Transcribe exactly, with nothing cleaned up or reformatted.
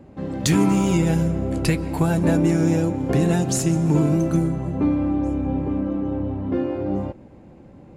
Dunia tekwa na mioyo ya ubinafsi Mungu.